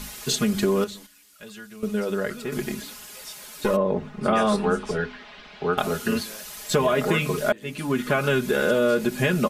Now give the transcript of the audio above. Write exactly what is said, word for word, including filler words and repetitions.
listening to us as they're doing their other activities. So, um, yes, work clerk, work clerkers. So yeah, I think I think it would kind of uh, depend